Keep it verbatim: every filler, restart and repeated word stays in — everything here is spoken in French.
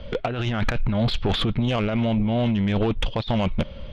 Adrien Quatennens pour soutenir l'amendement numéro trois cent vingt-neuf.